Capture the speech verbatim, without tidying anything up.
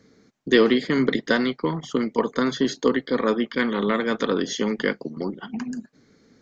De origen británico, su importancia histórica radica en la larga tradición que acumula.